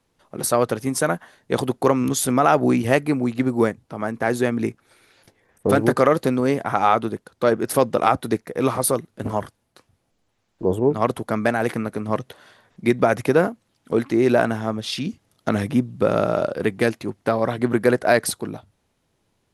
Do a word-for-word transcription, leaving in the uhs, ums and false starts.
ولا سبعة وتلاتين سنه، ياخد الكره من نص الملعب ويهاجم ويجيب اجوان. طب ما انت عايزه يعمل ايه؟ فانت مظبوط. قررت انه ايه، هقعده دكه. طيب اتفضل، قعدته دكه، ايه اللي حصل؟ انهارت. مظبوط. انهارت وكان باين عليك انك انهارت. جيت بعد كده قلت ايه، لا انا همشيه، انا هجيب آه، رجالتي وبتاع، واروح اجيب رجاله اياكس كلها.